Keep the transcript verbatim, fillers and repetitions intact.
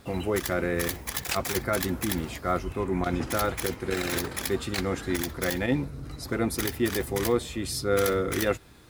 convoi care a plecat din Timiș ca ajutor umanitar către vecinii noștri ucraineni. Sperăm să le fie de folos și să îi ajutăm.